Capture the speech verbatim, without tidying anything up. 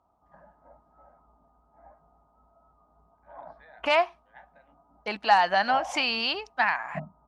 ¿Qué? El plátano, sí. Ah,